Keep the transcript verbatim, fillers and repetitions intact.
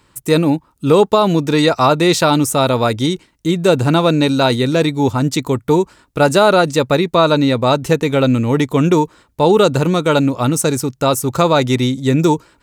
ಅಗಸ್ತ್ಯನು ಲೋಪಾಮುದ್ರೆಯ ಆದೇಶಾನುಸಾರವಾಗಿ ಇದ್ದ ಧನವನ್ನೆಲ್ಲಾ ಎಲ್ಲರಿಗೂ ಹಂಚಿಕೊಟ್ಟು ಪ್ರಜಾರಾಜ್ಯ ಪರಿಪಾಲನೆಯ ಬಾಧ್ಯತೆಗಳನ್ನು ನೋಡಿಕೊಂಡು ಪೌರಧರ್ಮಗಳನ್ನು ಅನುಸರಿಸುತ್ತಾ ಸುಖವಾಗಿರಿ ಎಂದು